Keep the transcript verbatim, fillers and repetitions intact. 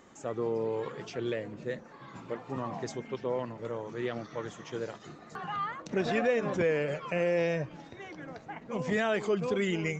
è stato eccellente, qualcuno anche sottotono, però vediamo un po' che succederà. Presidente, è un finale col thrilling,